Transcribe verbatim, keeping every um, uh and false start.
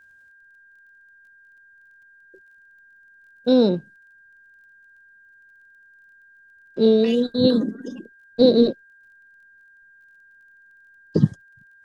อืมอืมอืมอืม